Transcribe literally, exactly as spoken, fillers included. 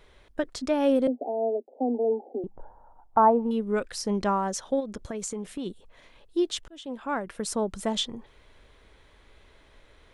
But today it is all a trembling heap. Ivy, rooks, and daws hold the place in fee, each pushing hard for sole possession.